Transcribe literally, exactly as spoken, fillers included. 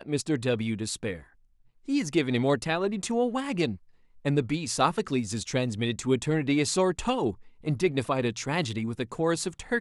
Mister W despair. He is given immortality to a wagon, and the bee Sophocles is transmitted to eternity a sore toe and dignified a tragedy with a chorus of turkeys.